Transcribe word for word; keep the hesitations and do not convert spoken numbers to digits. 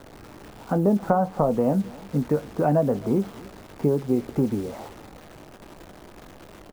and then transfer them into to another dish filled with P B S.